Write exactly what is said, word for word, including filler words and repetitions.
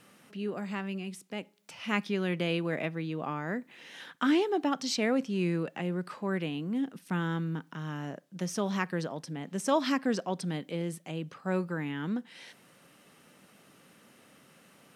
You are having a spectacular day wherever you are. I am about to share with you a recording from uh, the Soul Hackers Ultimate. The Soul Hackers Ultimate is a program